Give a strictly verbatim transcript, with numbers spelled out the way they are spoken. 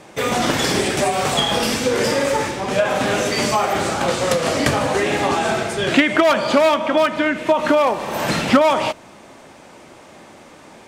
Keep going, Tom, come on, doing fuck all. Josh.